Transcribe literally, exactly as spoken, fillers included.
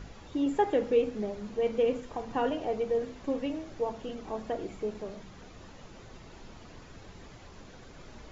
he is such a brave man when there is compelling evidence proving walking outside is safer.